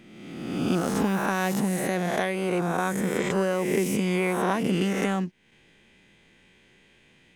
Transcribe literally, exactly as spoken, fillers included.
twenty-five, twenty-seven, thirty, they've been boxing for twelve, fifteen years, so I can beat them.